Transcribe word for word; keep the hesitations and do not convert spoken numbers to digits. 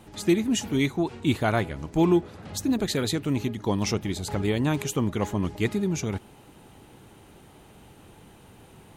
Στη ρύθμιση του ήχου η Χαρά Γιαννοπούλου, στην επεξεργασία των ηχητικών ο Σωτήρης Ασκανδιανιάκης, στο μικρόφωνο και τη δημοσιογραφία